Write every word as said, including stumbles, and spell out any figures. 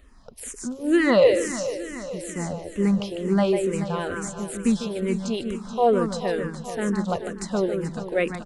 This, he said, blinking lazily at Alice, and speaking in a deep, hollow tone that sounded like the tolling of a great